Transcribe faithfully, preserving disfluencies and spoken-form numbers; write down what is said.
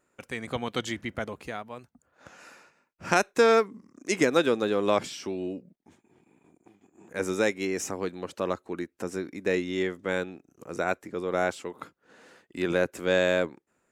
történik a MotoGP paddockjában? Hát igen, nagyon-nagyon lassú ez az egész, ahogy most alakul itt az idei évben az átigazolások, illetve